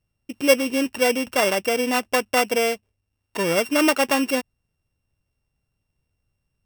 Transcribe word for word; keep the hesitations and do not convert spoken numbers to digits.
इतले बेगीन क्रेडिट कार्डाच्या रिणाक पडटात रे कळच ना म्हाका तांचें